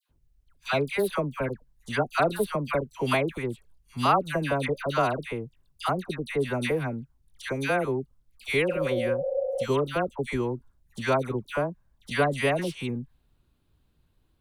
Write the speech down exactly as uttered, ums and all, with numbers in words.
ਹਲਕੇ ਸੰਪਰਕ ਜਾਂ ਅਰਧ ਸੰਪਰਕ ਫੋਮਾਈਟ ਵਿੱਚ ਮਾਪਦੰਡਾਂ ਦੇ ਆਧਾਰ ਤੇ ਅੰਕ ਦਿੱਤੇ ਜਾਂਦੇ ਹਨ। ਚੰਗਾ ਰੂਪ, ਖੇਡ ਰਵੱਈਆ, ਜ਼ੋਰਦਾਰ ਉਪਯੋਗ, ਜਾਗਰੂਕਤਾ ਜਾਂ ਜੈਮਸ਼ੀਨ।